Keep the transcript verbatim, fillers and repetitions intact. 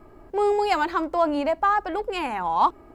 มึงมึงอย่ามาทำตัวงี้ได้ป้าเป็นลูกแง่หรอ